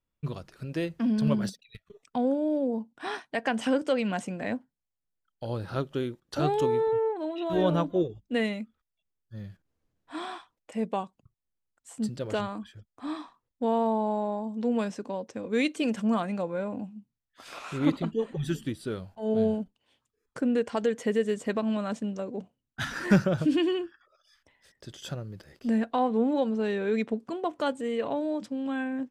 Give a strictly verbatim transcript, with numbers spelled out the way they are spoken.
것 같아요. 근데 정말 음. 맛있긴 해요. 오. 약간 자극적인 맛인가요? 어 네 자극적이 오 자극적이고 너무 좋아요. 시원하고 네. 네. 대박. 진짜 맛있는 진짜 곳이에요. 와 너무 맛있을 것 같아요. 웨이팅 장난 아닌가 봐요. 웨이팅 쪼끔 있을 수도 있어요. 예. 어. 근데 다들 제제제 재방문하신다고. 진짜 추천합니다 여기. 네. 아 너무 감사해요. 여기 볶음밥까지 어 정말